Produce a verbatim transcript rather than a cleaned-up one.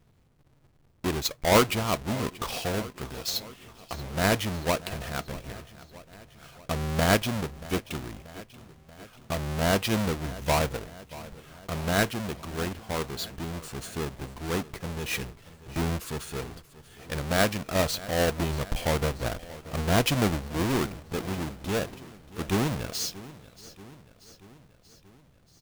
It is our job. We are called for this. Imagine what can happen here. Imagine the victory. Imagine the revival. Imagine the great harvest being fulfilled, the great commission being fulfilled. And imagine us all being a part of that. Imagine the reward that we would get for doing this.